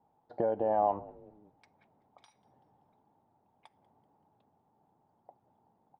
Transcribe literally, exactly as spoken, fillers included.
go down.